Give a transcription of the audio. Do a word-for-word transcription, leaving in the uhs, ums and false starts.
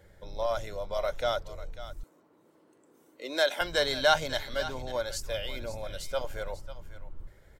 الله وبركاته. إن الحمد لله نحمده ونستعينه ونستغفره